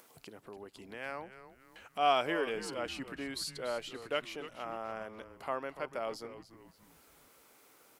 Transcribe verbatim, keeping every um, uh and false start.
Looking up her wiki now. Uh, here it is. Uh, she produced, uh, she did production on Power Man five thousand.